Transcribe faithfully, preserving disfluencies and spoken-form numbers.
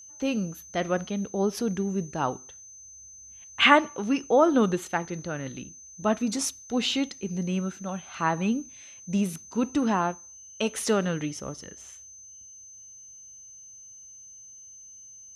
things that one can also do without. And we all know this fact internally, but we just push it in the name of not having these good to have external resources.